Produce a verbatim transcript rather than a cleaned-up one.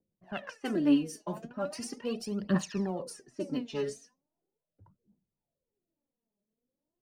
Facsimiles of the participating astronauts' signatures.